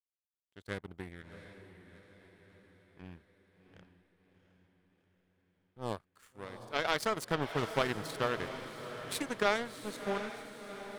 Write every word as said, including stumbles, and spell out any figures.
Just happened to be here now. Mm. Oh, Christ. I, I saw this coming before the fight even started. You see the guy in this corner?